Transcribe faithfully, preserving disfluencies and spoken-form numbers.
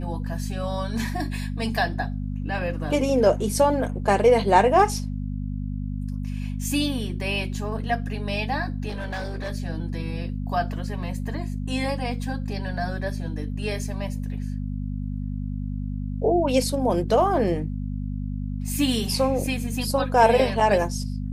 vocación. Me encanta, la verdad. Qué lindo. ¿Y son carreras largas? Sí, de hecho, la primera tiene una duración de cuatro semestres y Derecho tiene una duración de diez semestres. Uy, es un montón. Sí, Son, sí, sí, sí, son carreras porque pues largas.